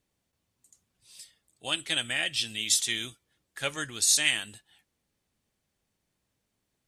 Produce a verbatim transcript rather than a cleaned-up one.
One can imagine these two, covered with sand.